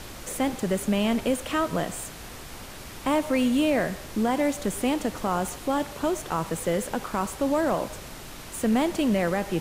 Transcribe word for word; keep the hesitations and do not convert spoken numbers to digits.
sent to this man is countless. Every year, letters to Santa Claus flood post offices across the world, cementing their reputation